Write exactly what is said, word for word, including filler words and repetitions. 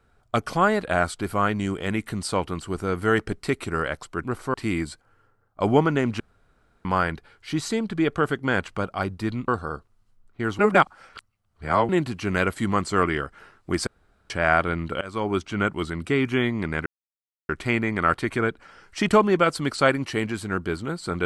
A client asked if I knew any consultants with a very particular expertise. A woman named Jo mind. She seemed to be a perfect match, but I didn't for her. Here's no doubt. I went into Jeanette a few months earlier. We sat chat, and as always, Jeanette was engaging and entertaining and articulate. She told me about some exciting changes in her business and